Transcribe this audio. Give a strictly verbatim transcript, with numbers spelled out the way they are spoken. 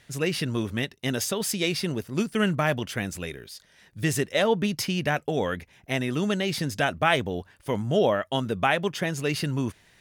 Translation Movement in association with Lutheran Bible Translators. Visit L B T dot org and illuminations dot bible for more on the Bible Translation Movement.